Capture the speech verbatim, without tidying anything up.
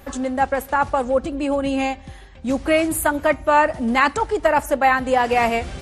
निंदा प्रस्ताव पर वोटिंग भी होनी है। यूक्रेन संकट पर नाटो की तरफ से बयान दिया गया है।